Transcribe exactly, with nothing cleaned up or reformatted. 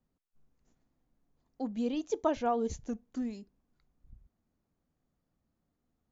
уберите пожалуйста ты